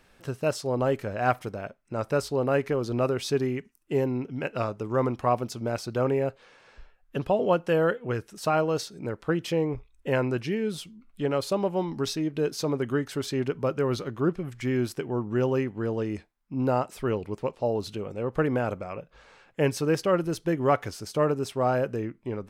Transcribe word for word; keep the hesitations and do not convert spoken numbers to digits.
to Thessalonica after that. Now, Thessalonica was another city in uh, the Roman province of Macedonia. And Paul went there with Silas, and they're preaching. And the Jews, you know, some of them received it, some of the Greeks received it, but there was a group of Jews that were really, really not thrilled with what Paul was doing. They were pretty mad about it. And so they started this big ruckus. They started this riot. They, you know,